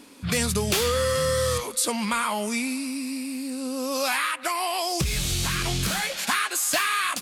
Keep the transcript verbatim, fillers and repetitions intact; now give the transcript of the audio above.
bends the world to my will. I don't, I don't pray, I decide.